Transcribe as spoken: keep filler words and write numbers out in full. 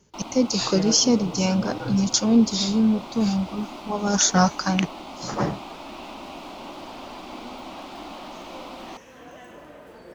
Itegeko rishya rigenga imicungire y'umutungo w'abashakanye